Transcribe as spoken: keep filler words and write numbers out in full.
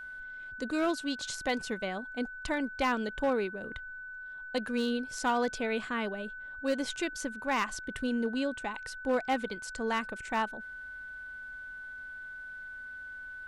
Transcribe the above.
The girls reached Spencervale and turned down the Tory Road, a green, solitary highway where the strips of grass between the wheel tracks bore evidence to lack of travel.